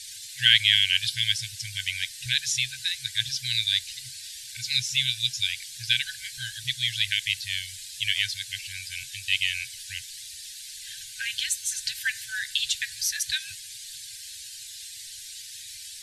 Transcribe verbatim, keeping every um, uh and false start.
drag me on. I just found myself at some point being like, can I just see the thing? Like, I just want to like, I just want to see what it looks like. Is that ever come up, or are people usually happy to, you know, answer the questions and, and dig in up front? I guess this is different for each ecosystem.